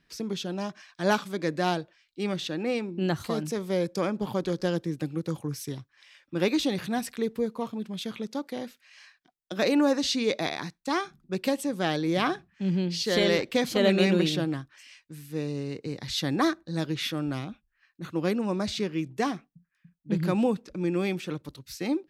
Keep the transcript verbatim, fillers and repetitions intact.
עושים בשנה הלך וגדל עם השנים, נכון. קצב תואם פחות או יותר את הזדקנות האוכלוסייה. מרגע שנכנס כלי ייפוי הכוח מתמשך לתוקף, ראינו איזושהי האטה בקצב העלייה mm-hmm. של, של כיף המנויים בשנה. והשנה לראשונה, אנחנו ראינו ממש ירידה בכמות המינויים של אפוטרופוסים,